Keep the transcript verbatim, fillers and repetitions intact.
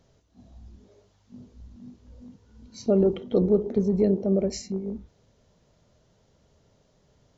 салют кто будет президентом россии